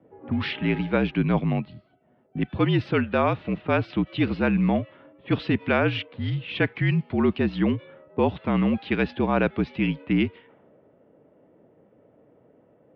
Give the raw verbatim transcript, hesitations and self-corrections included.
touche les rivages de Normandie. Les premiers soldats font face aux tirs allemands sur ces plages qui, chacune pour l'occasion, portent un nom qui restera à la postérité,